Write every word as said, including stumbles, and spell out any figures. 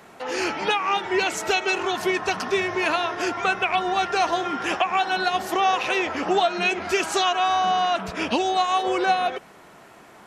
نعم يستمر في تقديمها من عودهم على الأفراح والانتصارات هو أولى.